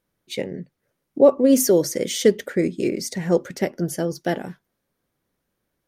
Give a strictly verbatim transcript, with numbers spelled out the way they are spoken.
What resources should crew use to help protect themselves better?